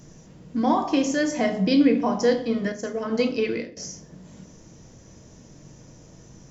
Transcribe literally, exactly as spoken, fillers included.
More cases have been reported in the surrounding areas.